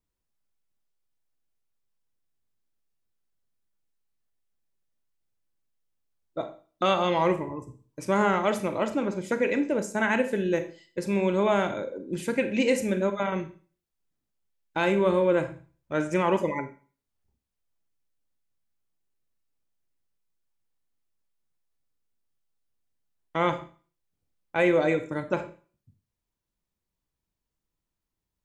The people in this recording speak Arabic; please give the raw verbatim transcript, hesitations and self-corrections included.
لا اه اه، معروفه معروفه، اسمها ارسنال ارسنال، بس مش فاكر امتى، بس انا عارف ال... اسمه اللي هو، مش فاكر ليه اسم اللي هو. ايوه هو ده، بس دي معروفه معانا. اه ايوه ايوه افتكرتها.